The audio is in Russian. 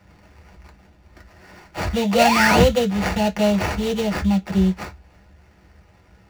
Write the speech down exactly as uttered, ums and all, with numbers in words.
Слуга народа, десятая серия смотреть.